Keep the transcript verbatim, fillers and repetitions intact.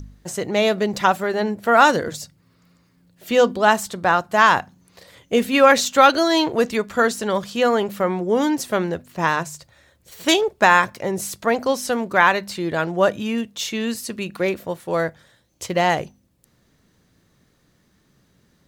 It may have been tougher than for others. Feel blessed about that. If you are struggling with your personal healing from wounds from the past, think back and sprinkle some gratitude on what you choose to be grateful for today.